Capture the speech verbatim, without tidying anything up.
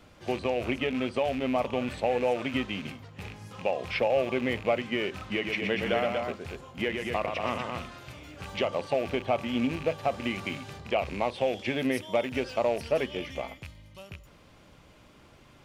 گزاری نظام مردم سالاری دینی با شعار محوری یک ملت یک پرچم، جلسات تبیینی و تبلیغی در مساجد محوری سراسر کشور.